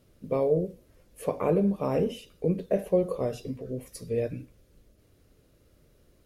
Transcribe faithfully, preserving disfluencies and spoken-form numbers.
Bau vor allem reich und erfolgreich im Beruf zu werden.